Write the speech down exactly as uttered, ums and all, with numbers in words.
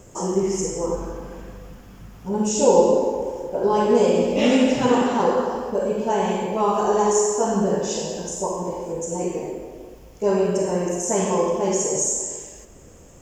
to lucid one. And I'm sure that, like me, you cannot help but be playing rather a less fun version of Spot the Difference lately, going to those same old places.